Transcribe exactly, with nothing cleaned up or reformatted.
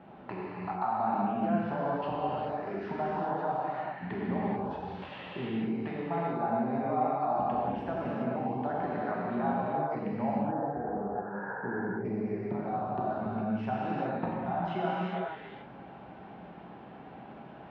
de la amarilla, es una cosa de locos. El tema de la nueva autopista Medellín-Bogotá, que le cambiaron el nombre por, eh, para, para minimizarle la importancia.